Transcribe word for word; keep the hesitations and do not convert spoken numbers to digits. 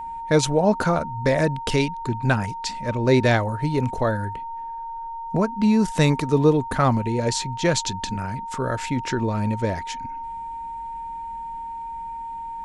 As Walcott bade Kate good night at a late hour, he inquired, "What do you think of the little comedy I suggested tonight for our future line of action?"